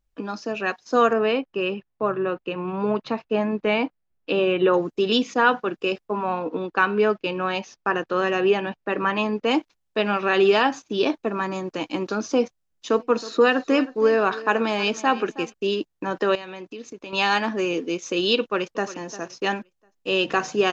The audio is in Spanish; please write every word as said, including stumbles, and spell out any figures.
no se reabsorbe, que es por lo que mucha gente eh, lo utiliza, porque es como un cambio que no es para toda la vida, no es permanente, pero en realidad sí es permanente. Entonces yo por suerte pude bajarme de esa, porque sí, no te voy a mentir, sí tenía ganas de, de seguir por esta sensación eh, casi